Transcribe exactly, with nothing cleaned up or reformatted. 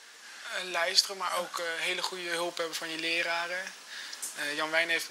Uh, luisteren, maar ook uh, hele goede hulp hebben van je leraren. Uh, Jan Wijn heeft